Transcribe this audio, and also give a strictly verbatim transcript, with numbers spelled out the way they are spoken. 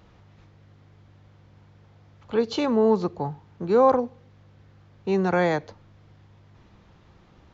включи музыку герл ин ред